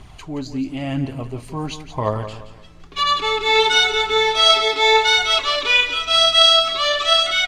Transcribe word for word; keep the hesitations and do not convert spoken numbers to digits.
towards the end of the first part.